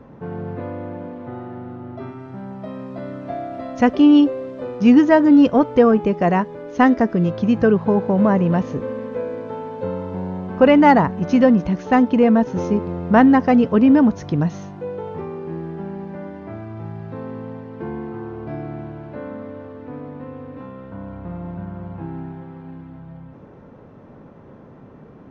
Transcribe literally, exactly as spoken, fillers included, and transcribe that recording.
先にジグザグに折っておいてから三角に切り取る方法もあります。これなら一度にたくさん切れますし、真ん中に折り目もつきます。